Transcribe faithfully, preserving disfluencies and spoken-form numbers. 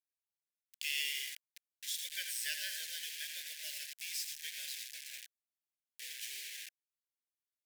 कि उस वक्त ज़्यादा ज़्यादा जो महंगा कपड़ा था तीस रुपये गज होता था और जो